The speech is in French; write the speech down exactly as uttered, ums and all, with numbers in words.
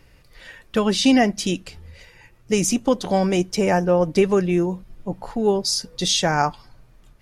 D'origine antique, les hippodromes étaient alors dévolus aux courses de chars.